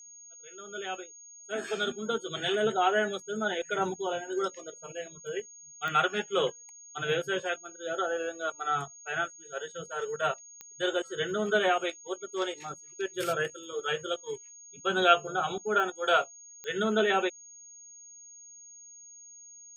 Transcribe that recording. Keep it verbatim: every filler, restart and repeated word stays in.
రెండు వందల యాభై సార్ కొందరికి ఉండొచ్చు, మన నెల నెలకు ఆదాయం వస్తుంది, మనం ఎక్కడ అమ్ముకోవాలనేది కూడా కొందరు సందేహం ఉంటుంది. మన నర్మేట్లో మన వ్యవసాయ శాఖ మంత్రి గారు, అదేవిధంగా మన finance minister Harish Rao sir కూడా ఇద్దరు కలిసి రెండు వందల యాభై కోట్లతోని మన సిద్దిపేట జిల్లా రైతులు రైతులకు ఇబ్బంది కాకుండా అమ్ముకోవడానికి కూడా రెండు వందల యాభై